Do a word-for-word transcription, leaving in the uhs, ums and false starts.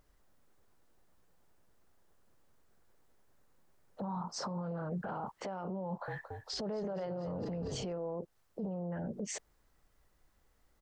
ああ、そうなんだ。じゃあもうそれぞれの道をみんな